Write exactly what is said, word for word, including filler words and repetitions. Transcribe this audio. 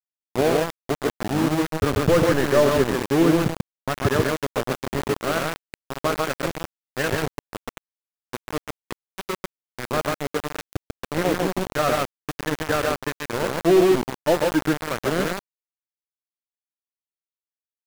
Transporte legal de eleitor, material de particular,